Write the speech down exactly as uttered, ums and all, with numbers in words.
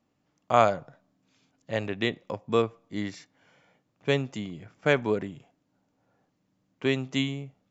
R and the date of birth is twenty February twenty